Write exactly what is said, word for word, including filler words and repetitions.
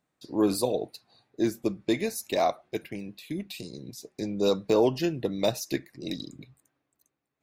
result is the biggest gap between two teams in the Belgian Domestic League.